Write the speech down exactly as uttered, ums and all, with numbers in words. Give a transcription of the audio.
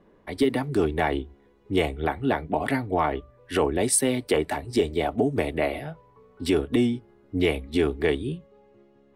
với đám người này, Nhàn lẳng lặng bỏ ra ngoài rồi lấy xe chạy thẳng về nhà bố mẹ đẻ. Vừa đi, Nhàn vừa nghĩ.